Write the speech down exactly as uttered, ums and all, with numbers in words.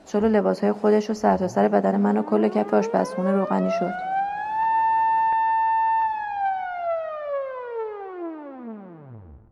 شل و لباسهای خودش و سر تا سر بدن من و کل کف آشپزخونه روغنی شد.